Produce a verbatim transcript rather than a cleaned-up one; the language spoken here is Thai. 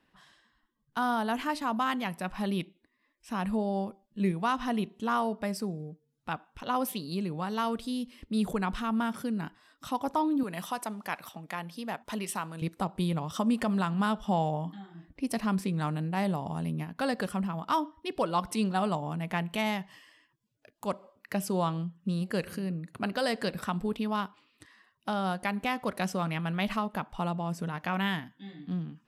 เอ่อแล้วถ้าชาวบ้านอยากจะผลิตสาโทหรือว่าผลิตเหล้าไปสู่แบบเหล้าสีหรือว่าเหล้าที่มีคุณภาพมากขึ้นน่ะเขาก็ต้องอยู่ในข้อจำกัดของการที่แบบผลิต สามหมื่น ลิตรต่อปีหรอเขามีกำลังมากพอที่จะทำสิ่งเหล่านั้นได้หรออะไรเงี้ยก็เลยเกิดคำถามว่าเอ้านี่ปลดล็อกจริงแล้วหรอในการแก้กฎกระทรวงนี้เกิดขึ้นมันก็เลยเกิดคำพูดที่ว่าเอ่อการแก้กฎกระทรวงเนี้ยมันไม่เท่ากับพรบสุราก้าวหน้าอืม